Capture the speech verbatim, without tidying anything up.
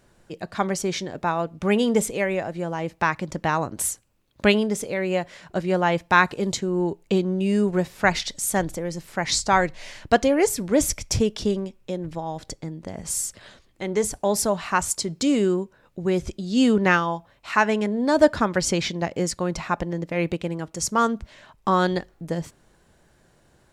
a conversation about bringing this area of your life back into balance, bringing this area of your life back into a new, refreshed sense. There is a fresh start, but there is risk-taking involved in this. And this also has to do with you now having another conversation that is going to happen in the very beginning of this month on the